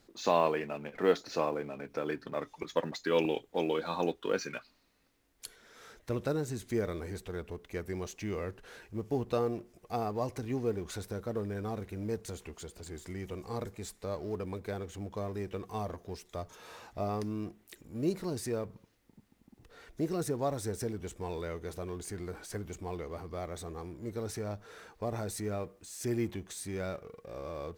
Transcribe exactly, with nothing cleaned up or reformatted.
saaliina, niin, ryöstösaaliina, niin tämä liitynarkku olisi varmasti ollut, ollut ihan haluttu esine. Täällä on tänään siis vieraana historiatutkija Timo Stewart, ja me puhutaan ää, Walter Juveliuksesta ja kadonneen arkin metsästyksestä, siis liiton arkista, uudemman käännöksen mukaan liiton arkusta. Ähm, minkälaisia, minkälaisia varhaisia selitysmalleja oikeastaan oli sille, selitysmalli on vähän väärä sana, minkälaisia varhaisia selityksiä ää,